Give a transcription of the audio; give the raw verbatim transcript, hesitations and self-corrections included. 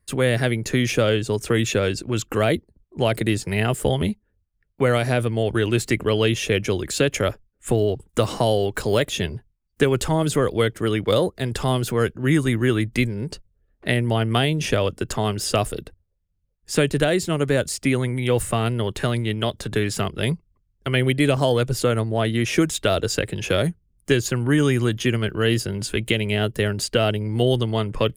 where having two shows or three shows was great, like it is now for me, where I have a more realistic release schedule, et cetera, for the whole collection. There were times where it worked really well and times where it really, really didn't, and my main show at the time suffered. So today's not about stealing your fun or telling you not to do something. I mean, we did a whole episode on why you should start a second show. There's some really legitimate reasons for getting out there and starting more than one podcast